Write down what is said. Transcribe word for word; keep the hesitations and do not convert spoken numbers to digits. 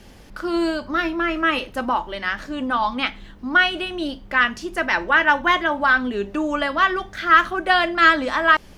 คือไม่ไม่ไม่จะบอกเลยนะคือน้องเนี่ยไม่ได้มีการที่จะแบบว่าระแวดระวังหรือดูเลยว่าลูกค้าเขาเดินมาหรืออะไร